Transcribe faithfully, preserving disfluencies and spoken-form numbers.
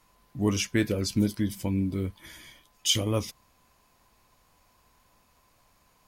wurde später als Mitglied von The Charlotte